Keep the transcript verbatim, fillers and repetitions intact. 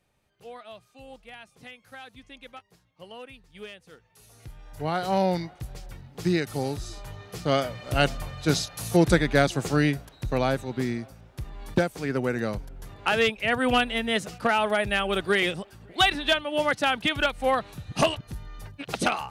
or a full gas tank crowd? You think about Haloti, you answered. Well, I own vehicles, so I'd just full tank of gas for free for life will be definitely the way to go. I think everyone in this crowd right now would agree. Ladies and gentlemen, one more time, give it up for Haloti.